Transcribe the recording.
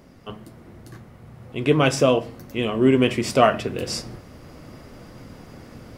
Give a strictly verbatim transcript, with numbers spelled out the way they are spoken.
and give myself, you know, a rudimentary start to this.